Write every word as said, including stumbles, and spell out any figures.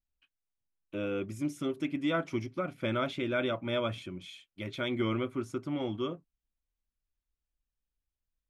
Ee, bizim sınıftaki diğer çocuklar fena şeyler yapmaya başlamış. Geçen görme fırsatım oldu.